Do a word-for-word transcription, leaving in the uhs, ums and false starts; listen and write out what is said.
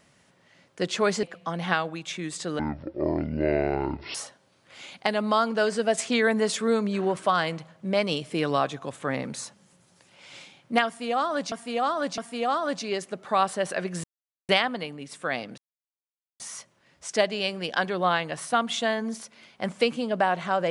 The choices on how we choose to live our lives. And among those of us here in this room, you will find many theological frames. Now, theology, theology, theology is the process of examining these frames, studying the underlying assumptions, and thinking about how they